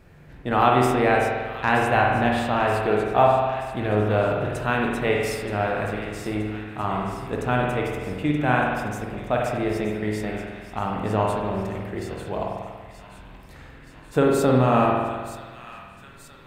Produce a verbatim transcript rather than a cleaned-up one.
You know, obviously as, as that mesh size goes up, you know, the, the time it takes, you know, as you can see, um, the time it takes to compute that, since the complexity is increasing, um, is also going to increase as well. So some, uh,